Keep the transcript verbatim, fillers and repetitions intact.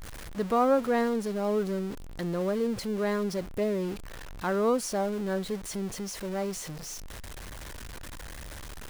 The Borough Grounds at Oldham and the Wellington Grounds at Bury are also noted centres for races.